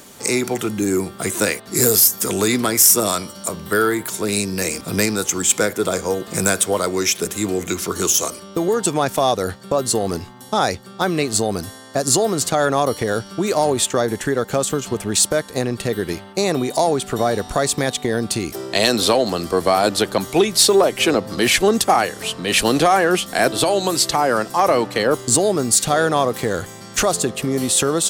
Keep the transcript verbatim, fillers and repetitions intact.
able to do, I think, is to leave my son a very clean name, a name that's respected, I hope, and that's what I wish that he will do for his son. The words of my father, Bud Zolman. Hi, I'm Nate Zolman. At Zolman's Tire and Auto Care, we always strive to treat our customers with respect and integrity, and we always provide a price match guarantee. And Zolman provides a complete selection of Michelin tires. Michelin tires at Zolman's Tire and Auto Care. Zolman's Tire and Auto Care. Trusted community service